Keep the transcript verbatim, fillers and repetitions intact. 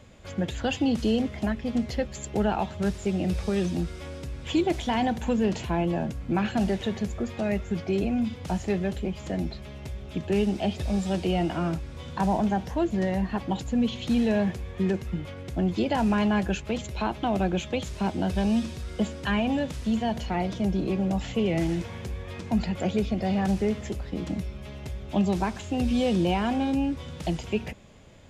Mit frischen Ideen, knackigen Tipps oder auch würzigen Impulsen. Viele kleine Puzzleteile machen Digital School Story zu dem, was wir wirklich sind. Die bilden echt unsere D N A. Aber unser Puzzle hat noch ziemlich viele Lücken. Und jeder meiner Gesprächspartner oder Gesprächspartnerinnen ist eines dieser Teilchen, die eben noch fehlen, um tatsächlich hinterher ein Bild zu kriegen. Und so wachsen wir, lernen, entwickeln